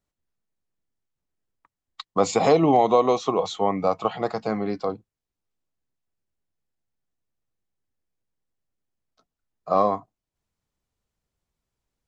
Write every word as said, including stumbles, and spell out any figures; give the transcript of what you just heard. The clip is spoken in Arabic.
بس حلو موضوع الأقصر وأسوان ده، هتروح هناك هتعمل إيه طيب؟ أه.